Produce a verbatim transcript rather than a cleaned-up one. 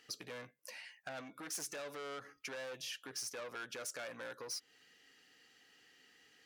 supposed to be doing. Um, Grixis Delver, Dredge, Grixis Delver, Jeskai, and Miracles.